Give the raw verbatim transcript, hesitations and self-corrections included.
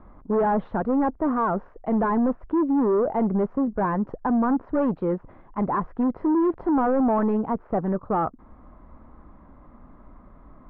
We are shutting up the house, and I must give you and Missus Brant a month's wages and ask you to leave tomorrow morning at seven o'clock.